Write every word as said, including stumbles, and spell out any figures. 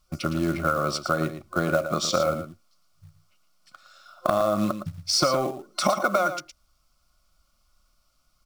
interviewed her. It was a great, great episode. Um, so talk about